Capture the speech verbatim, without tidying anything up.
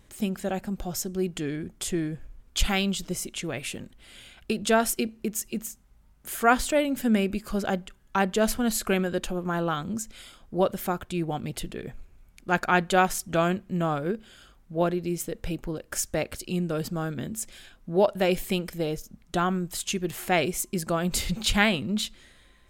think that I can possibly do to change the situation. It just, it, it's it's frustrating for me because I, I just want to scream at the top of my lungs, what the fuck do you want me to do? Like, I just don't know what it is that people expect in those moments, what they think their dumb, stupid face is going to change